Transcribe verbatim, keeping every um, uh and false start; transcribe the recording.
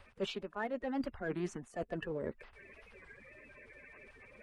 but she divided them into parties and set them to work.